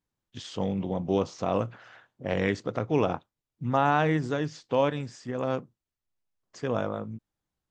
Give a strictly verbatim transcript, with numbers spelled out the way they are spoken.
de som de uma boa sala é espetacular. Mas a história em si, ela, sei lá, ela